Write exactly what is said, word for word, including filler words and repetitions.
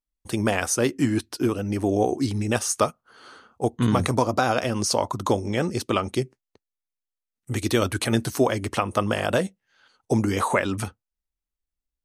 någonting med sig ut ur en nivå och in i nästa. Och mm. man kan bara bära en sak åt gången i Spelunky. Vilket gör att du kan inte få äggplantan med dig om du är själv.